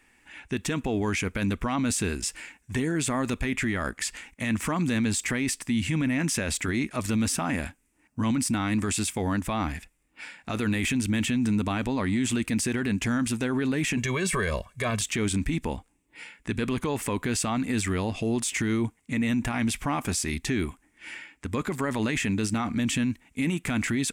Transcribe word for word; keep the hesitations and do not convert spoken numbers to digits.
The temple worship and the promises, theirs are the patriarchs, and from them is traced the human ancestry of the Messiah. Romans nine, verses four and five. Other nations mentioned in the Bible are usually considered in terms of their relation to Israel, God's chosen people. The biblical focus on Israel holds true in end times prophecy, too. The book of Revelation does not mention any countries